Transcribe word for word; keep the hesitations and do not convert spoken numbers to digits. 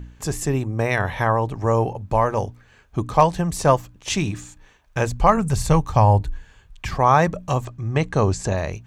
It's City Mayor Harold Rowe Bartle, who called himself chief as part of the so-called Tribe of Mikwase,